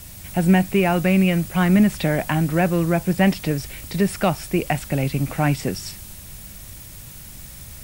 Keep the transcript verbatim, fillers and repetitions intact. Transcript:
has met the Albanian Prime Minister and rebel representatives to discuss the escalating crisis.